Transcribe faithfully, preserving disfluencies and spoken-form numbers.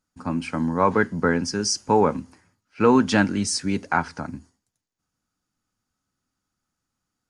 comes from Robert Burns's poem "Flow Gently, Sweet Afton".